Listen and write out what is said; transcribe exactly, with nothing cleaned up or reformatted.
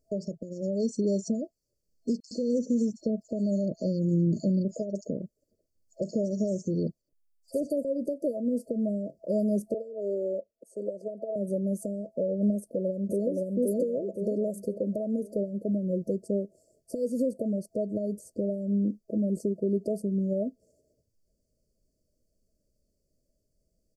los apagadores y eso, ¿y qué decidiste poner en, en el cuarto? ¿O qué vas a decidir? Pues ahorita quedamos como en espera de si las lámparas de mesa o unas colgantes, justo de las que compramos que van como en el techo, ¿sabes? Esos como spotlights que van como el circulito sumido.